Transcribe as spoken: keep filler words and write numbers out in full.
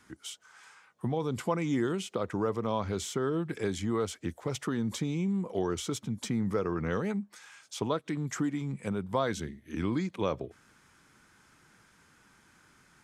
For more than twenty years, Doctor Revenaugh has served as U S Equestrian Team or Assistant Team Veterinarian, selecting, treating, and advising elite level